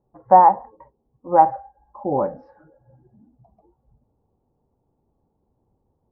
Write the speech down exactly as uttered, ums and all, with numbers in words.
Fact Records.